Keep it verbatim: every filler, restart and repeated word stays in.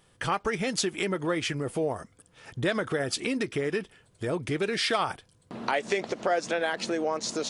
comprehensive immigration reform. Democrats indicated they'll give it a shot. I think the president actually wants to